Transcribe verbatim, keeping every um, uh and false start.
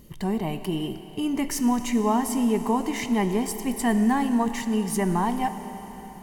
U toj regiji indeks moći u Aziji je godišnja ljestvica najmoćnijih zemalja